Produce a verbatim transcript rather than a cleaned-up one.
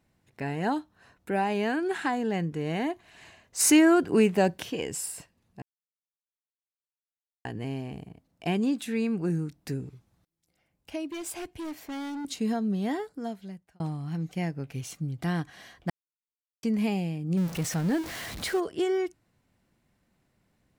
할까요? 브라이언 하일랜드의 Sealed with a Kiss. 네, Any Dream Will Do. 케이비에스 해피 에프엠 주현미의 러브레터 함께하고 계십니다. 신혜님께서는 초일